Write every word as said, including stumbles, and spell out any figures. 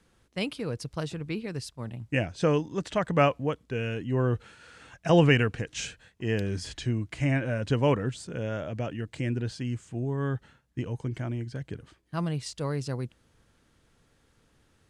Thank you. It's a pleasure to be here this morning. Yeah. So let's talk about what uh, your elevator pitch is to can uh, to voters uh, about your candidacy for the Oakland County Executive. How many stories are we